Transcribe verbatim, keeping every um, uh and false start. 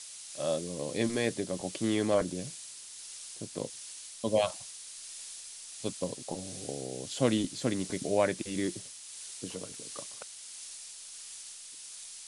あの、エムエー というか、こう、金融周りで、ちょっと、人が、ちょっと、こう、処理、処理に追われている部署なんでしょうか。